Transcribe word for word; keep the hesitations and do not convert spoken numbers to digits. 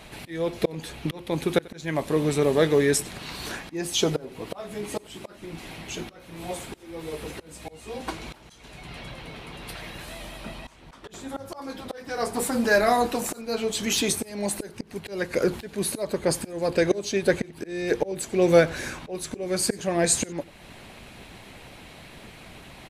i odtąd, dotąd tutaj też nie ma progu zerowego, jest, jest siodełko, tak? Więc co przy takim, przy takim mostku wygląda to w ten sposób. Jeśli wracamy tutaj teraz do fendera, no to w fenderze oczywiście istnieje mostek typu, typu stratocasterowatego, czyli takie oldschoolowe, oldschoolowe synchronized